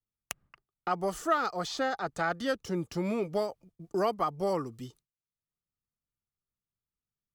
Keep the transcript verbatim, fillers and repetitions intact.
Abofra a ɔhyɛ atade tuntum bɔ rɔba bɔɔlo bi.